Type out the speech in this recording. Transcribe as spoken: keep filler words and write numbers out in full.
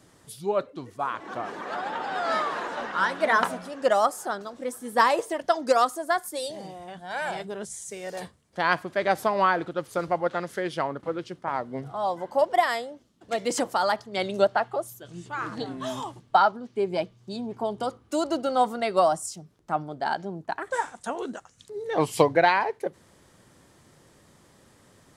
Zoto, vaca. Ai, Graça, que grossa. Não precisais ser tão grossas assim. É, ah. é grosseira. Tá, fui pegar só um alho que eu tô precisando pra botar no feijão. Depois eu te pago. Ó, oh, vou cobrar, hein? Mas deixa eu falar que minha língua tá coçando. Fala. O Pablo teve aqui e me contou tudo do novo negócio. Tá mudado, não tá? Tá, tá mudado. Eu sou grata.